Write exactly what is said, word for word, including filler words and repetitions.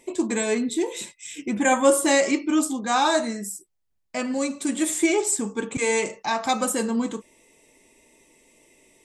muito grande e para você ir para os lugares é muito difícil, porque acaba sendo muito